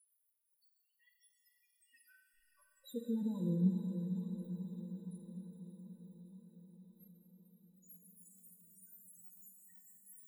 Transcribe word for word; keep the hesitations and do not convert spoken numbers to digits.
Işıkları alalım.